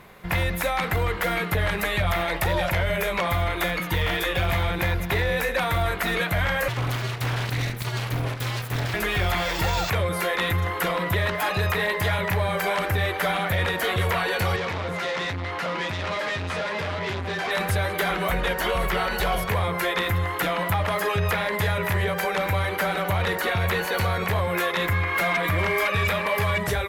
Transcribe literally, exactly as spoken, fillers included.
It's all good, girl, turn me on till you early morn. Let's get it on, let's get it on till you early. Turn me on, girl, don't sweat it, don't get agitated, girl, go and rotate, cause anything you want, you know you must get it. Come in your mention, you eat the tension, girl, run the program, just go and fit it. Yo, have a good time, girl, free up on your mind, cause nobody care, this a man won't let it. Cause you are the number one, girl.